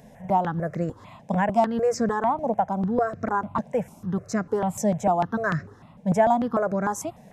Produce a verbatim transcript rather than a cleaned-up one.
dalam negeri. Penghargaan ini, saudara, merupakan buah peran aktif Dukcapil se-Jawa Tengah menjalani kolaborasi